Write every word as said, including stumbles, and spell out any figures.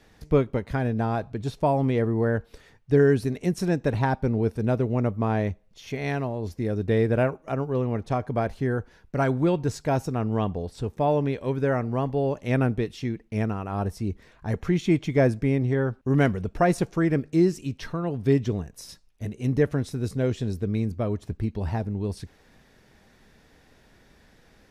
book, but kind of not, but just follow me everywhere. There's an incident that happened with another one of my channels the other day that I don't, I don't really want to talk about here, but I will discuss it on Rumble. So follow me over there on Rumble and on BitChute and on Odysee. I appreciate you guys being here. Remember, the price of freedom is eternal vigilance, and indifference to this notion is the means by which the people have and will succeed.